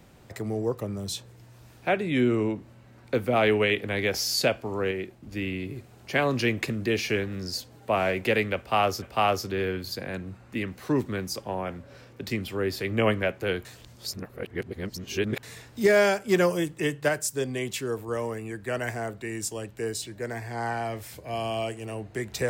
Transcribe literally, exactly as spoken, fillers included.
and we'll work on those. How do you evaluate and I guess separate the challenging conditions by getting the posit- positives and the improvements on the team's racing, knowing that the yeah, you know, it, it, that's the nature of rowing. You're going to have days like this. You're going to have, uh, you know, big tail